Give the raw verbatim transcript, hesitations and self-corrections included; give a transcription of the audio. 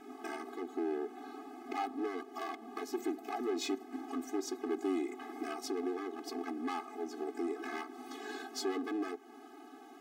ก็คือ Partner Pacific Partnership on Food Security นะซึ่งอันนี้ก็สำคัญมาก Food Security นะฮะส่วนตำแหน่ง